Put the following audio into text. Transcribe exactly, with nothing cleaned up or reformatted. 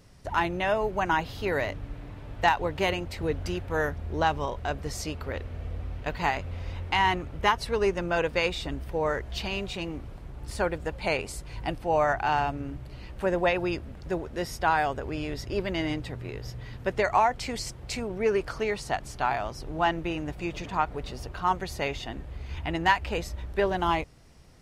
I know when I hear it that we're getting to a deeper level of the secret, okay? And that's really the motivation for changing sort of the pace and for um, for the way we, the, the style that we use, even in interviews. But there are two, two really clear set styles, one being the Future Talk, which is a conversation. And in that case, Bill and I